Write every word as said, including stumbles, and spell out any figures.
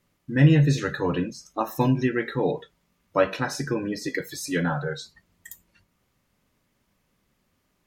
Many of his recordings are fondly recalled by classical music aficionados.